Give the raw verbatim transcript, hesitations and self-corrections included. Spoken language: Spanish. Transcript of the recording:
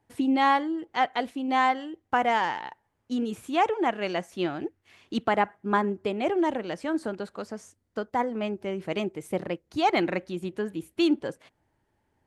final, a- al final, para iniciar una relación y para mantener una relación son dos cosas totalmente diferentes. Se requieren requisitos distintos.